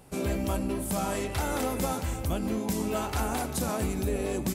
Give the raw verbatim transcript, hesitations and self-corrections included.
Manufai ava manula ataile